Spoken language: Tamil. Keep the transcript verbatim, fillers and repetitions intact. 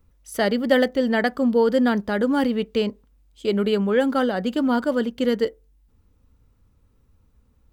சரிவுதளத்தில் நடக்கும்போது நான் தடுமாறிவிட்டேன், என்னுடைய முழங்கால் அதிகமாக வலிக்கிறது.